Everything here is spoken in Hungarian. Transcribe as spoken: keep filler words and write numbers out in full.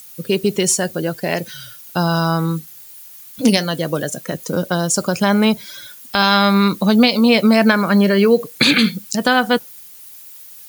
építészek, vagy akár um, igen, nagyjából ez a kettő uh, szokott lenni. Um, hogy mi, mi, miért nem annyira jók? Hát alapvetően